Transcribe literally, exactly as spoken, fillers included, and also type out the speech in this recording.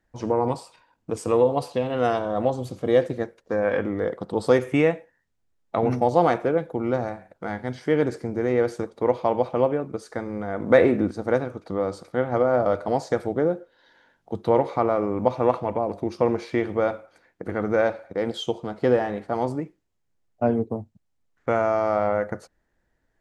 مش بره مصر. بس لو جوه مصر يعني انا معظم سفرياتي كانت آه، اللي كنت بصيف فيها، او مش امم. معظمها يعني تقريبا كلها، ما كانش فيه غير اسكندريه بس اللي كنت بروح على البحر الابيض. بس كان باقي السفريات اللي كنت بسافرها بقى كمصيف وكده كنت بروح على البحر الاحمر بقى على طول، شرم الشيخ بقى، الغردقه، العين السخنه كده يعني، فاهم قصدي؟ ايوه طبعا. فكانت